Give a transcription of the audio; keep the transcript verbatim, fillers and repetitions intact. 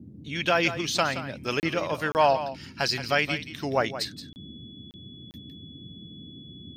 Uday Hussein, the leader of Iraq, has invaded Kuwait.